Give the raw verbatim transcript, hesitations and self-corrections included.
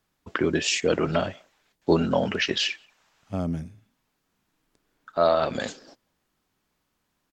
plus au-dessus, Adonai, au nom de Jésus. Amen. Amen.